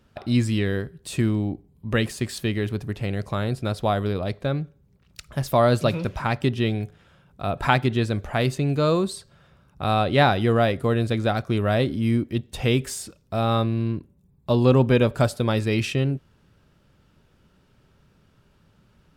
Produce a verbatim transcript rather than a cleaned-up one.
easier to break six figures with retainer clients, and that's why I really like them. As far as like mm-hmm. the packaging, uh, packages and pricing goes, uh, yeah, you're right. Gordon's exactly right. You it takes um, a little bit of customization.